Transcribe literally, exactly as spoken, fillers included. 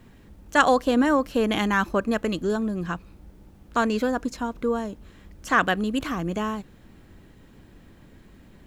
จะโอเคไม่โอเคในอนาคตเนี่ยเป็นอีกเรื่องนึงครับตอนนี้ช่วยรับผิดชอบด้วยฉากแบบนี้พี่ถ่ายไม่ได้